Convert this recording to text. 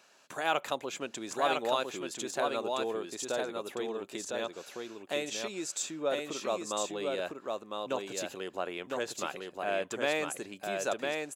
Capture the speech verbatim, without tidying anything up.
Proud accomplishment to his Proud loving wife, who has just had another daughter at this stage. They've got three little kids now. And she is, to uh, put it rather mildly, uh, not particularly bloody impressed, mate. Uh, demands that he gives up his